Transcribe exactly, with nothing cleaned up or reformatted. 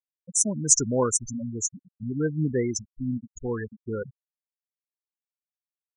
Excellent Mister Morris was an Englishman, and he lived in the days of Queen Victoria the Good.